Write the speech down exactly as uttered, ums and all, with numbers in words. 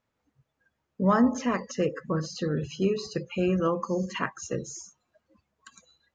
One tactic was to refuse to pay local taxes.